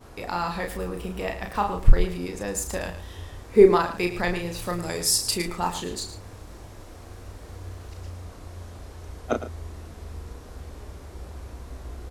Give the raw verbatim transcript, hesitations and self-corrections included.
Uh, hopefully we can get a couple of previews as to who might be premiers from those two clashes.